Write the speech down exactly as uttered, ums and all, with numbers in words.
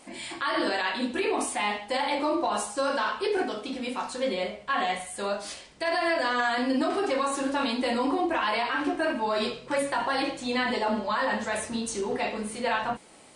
Allora, il primo set è composto dai prodotti che vi faccio vedere adesso. Ta-da-da-dan! Non potevo assolutamente non comprare anche per voi questa palettina della Mua, la Dress Me Too, che è considerata